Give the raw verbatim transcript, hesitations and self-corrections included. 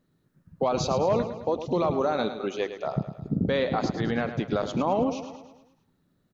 Qualsevol pot col·laborar en el projecte, bé escrivint articles nous,